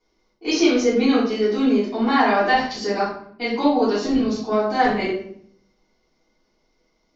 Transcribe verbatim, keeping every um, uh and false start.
Esimesed minutid ja tunnid on määrava tähtsusega, et koguda sündmuskohalt tõendeid.